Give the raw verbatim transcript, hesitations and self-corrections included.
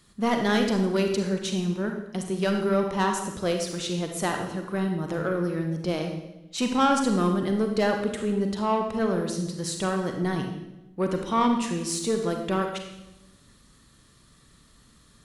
That night, on the way to her chamber, as the young girl passed the place where she had sat with her grandmother earlier in the day, she paused a moment and looked out between the tall pillars into the starlit night, where the palm trees stood like dark